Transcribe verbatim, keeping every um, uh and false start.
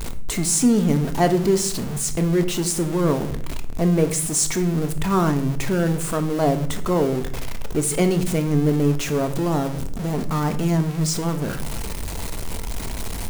To see him at a distance enriches the world and makes the stream of time turn from lead to gold. Is anything in the nature of love, then I am his lover.